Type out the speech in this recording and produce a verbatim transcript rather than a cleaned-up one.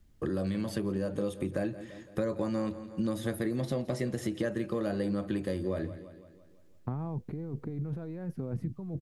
por la misma seguridad del hospital, pero cuando nos referimos a un paciente psiquiátrico, la ley no aplica igual. Ah, ok, ok, no sabía eso. Así como